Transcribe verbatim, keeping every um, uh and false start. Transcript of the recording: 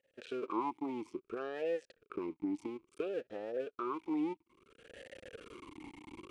So awfully surprised, confusing, so awfully